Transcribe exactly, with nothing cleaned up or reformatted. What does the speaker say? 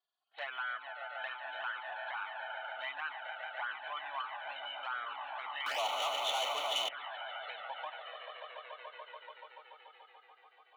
แค่ลามในที่หลายทุกการในนั้นการตัวหยวกในยิงลาวเป็นในบอกแล้วชายคนจีนเป็นปกติ